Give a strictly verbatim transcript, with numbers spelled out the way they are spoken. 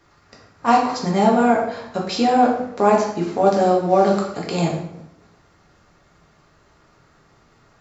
I could never appear bright before the world again.